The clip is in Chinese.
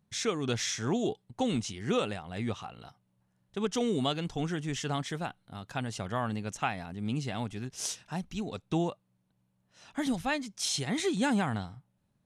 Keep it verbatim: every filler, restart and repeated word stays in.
摄入的食物供给热量来御寒了。这不中午嘛，跟同事去食堂吃饭啊，看着小赵的那个菜呀、啊，就明显我觉得哎比我多，而且我发现这钱是一样样的，